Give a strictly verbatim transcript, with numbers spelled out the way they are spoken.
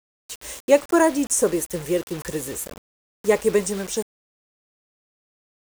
Jak poradzić sobie z tym wielkim kryzysem? Jakie będziemy przechodzić?